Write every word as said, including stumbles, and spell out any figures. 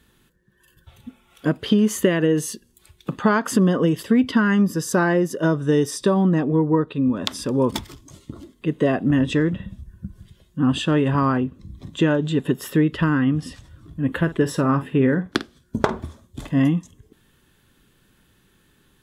a piece that is approximately three times the size of the stone that we're working with. So we'll get that measured, and I'll show you how I judge if it's three times. I'm going to cut this off here. Okay.